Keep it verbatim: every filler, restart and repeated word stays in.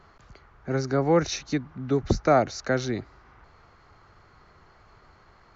разговорчики dubstar скажи